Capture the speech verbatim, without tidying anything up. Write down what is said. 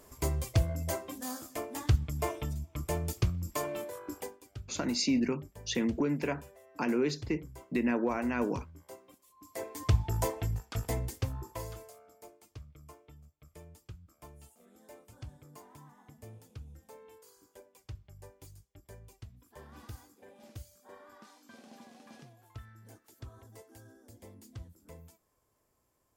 San Isidro se encuentra al oeste de Naguanagua.